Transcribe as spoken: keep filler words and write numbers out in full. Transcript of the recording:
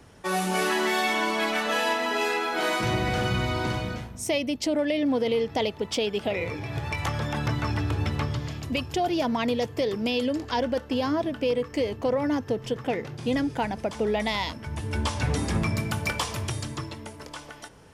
செய்திச் சுருளில் முதலில் தலைப்புச் செய்திகள். விக்டோரியா மாநிலத்தில் மேலும் அறுபத்தி ஆறு பேருக்கு கொரோனா தொற்றுக்கள் இனம் காணப்பட்டுள்ளன.